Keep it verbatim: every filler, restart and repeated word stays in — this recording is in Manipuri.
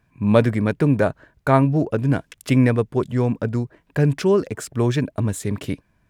ꯃꯗꯨꯒꯤ ꯃꯇꯨꯡꯗ ꯀꯥꯡꯕꯨ ꯑꯗꯨꯅ ꯆꯤꯡꯅꯕ ꯄꯣꯠꯌꯣꯝ ꯑꯗꯨ ꯀꯟꯇ꯭ꯔꯣꯜ ꯑꯦꯛꯁꯄ꯭ꯂꯣꯖꯟ ꯑꯃ ꯁꯦꯝꯈꯤ꯫